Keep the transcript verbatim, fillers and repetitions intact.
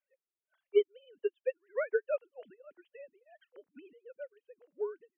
It means that Spin Rewriter doesn't only understand the actual meaning of every single word in